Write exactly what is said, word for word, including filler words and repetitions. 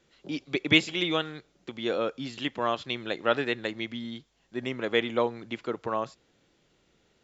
it ba~ basically you want to be a easily pronounced name like rather than like maybe the name like very long difficult to pronounce